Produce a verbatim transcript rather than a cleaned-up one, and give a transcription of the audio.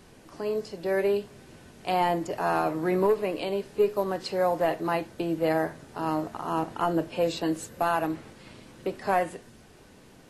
clean to dirty, and uh, removing any fecal material that might be there uh, uh, on the patient's bottom, because